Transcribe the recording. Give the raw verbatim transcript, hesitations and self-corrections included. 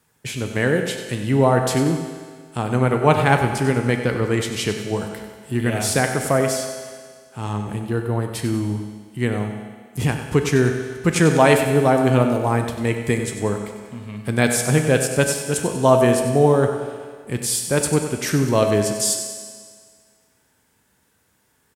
of marriage, and you are too, uh, no matter what happens, you're going to make that relationship work. You're going to yeah. sacrifice, um, and you're going to, you know, yeah, put your put your life and your livelihood on the line to make things work. Mm-hmm. And that's, I think that's that's that's what love is. More, it's that's what the true love is. It's